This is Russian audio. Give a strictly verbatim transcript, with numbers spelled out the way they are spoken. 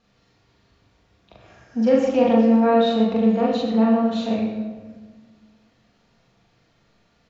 детские развивающие передачи для малышей